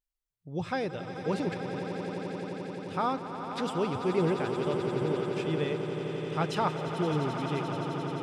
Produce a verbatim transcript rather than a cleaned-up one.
无害的活性产物，它之所以会令人感觉到疼痛呢，是因为它恰好作用于这个